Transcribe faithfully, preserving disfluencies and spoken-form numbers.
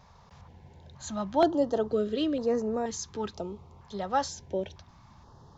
Свободное дорогое время я занимаюсь спортом. Для вас спорт.